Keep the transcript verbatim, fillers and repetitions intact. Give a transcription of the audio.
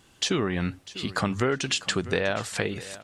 Turian he converted to their faith.